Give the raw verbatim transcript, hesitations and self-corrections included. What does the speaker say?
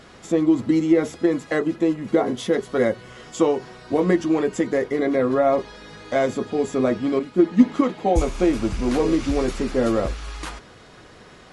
singles, B D S spins, everything. You've gotten checks for that. So what made you want to take that internet route as opposed to, like, you know, you could you could call them favorites, but what made you want to take that route?